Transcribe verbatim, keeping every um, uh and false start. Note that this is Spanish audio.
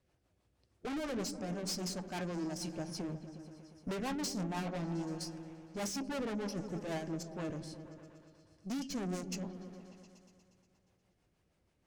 Uno de los perros se hizo cargo de la situación. Bebamos el agua, amigos, y así podremos recuperar los cueros. Dicho y hecho,